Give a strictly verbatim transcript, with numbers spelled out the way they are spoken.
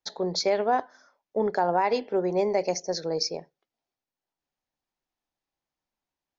Es conserva un calvari provinent d'aquesta església.